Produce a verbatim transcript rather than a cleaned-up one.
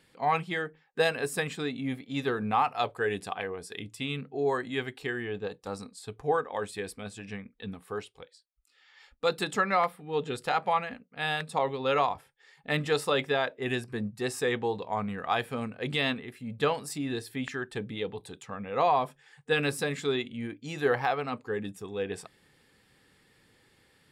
on here, then essentially you've either not upgraded to i O S eighteen or you have a carrier that doesn't support R C S messaging in the first place. But to turn it off, we'll just tap on it and toggle it off. And just like that, it has been disabled on your iPhone. Again, if you don't see this feature to be able to turn it off, then essentially you either haven't upgraded to the latest